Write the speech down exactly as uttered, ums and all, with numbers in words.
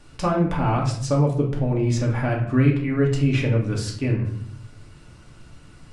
Time passed, some of the ponies have had great irritation of the skin.